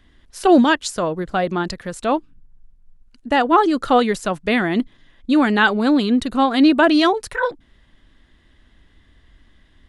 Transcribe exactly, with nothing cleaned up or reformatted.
"So much so," replied Monte Cristo, "that while you call yourself Baron, you are not willing to call anybody else Count."